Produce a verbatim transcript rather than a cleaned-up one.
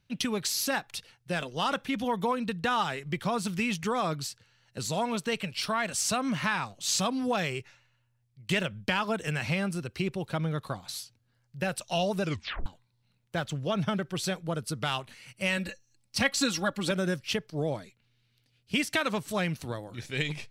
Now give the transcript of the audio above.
to accept that a lot of people are going to die because of these drugs as long as they can try to somehow, some way, get a ballot in the hands of the people coming across. That's all that it's about. That's one hundred percent what it's about. And Texas Representative Chip Roy, he's kind of a flamethrower. You think?